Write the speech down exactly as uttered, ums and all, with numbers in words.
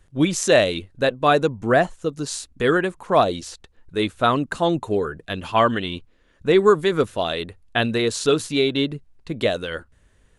We say that by the breath of the Spirit of Christ, they found concord and harmony. They were vivified, and they associated together.